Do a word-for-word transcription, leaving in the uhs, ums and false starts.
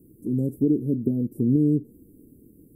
And that's what it had done to me.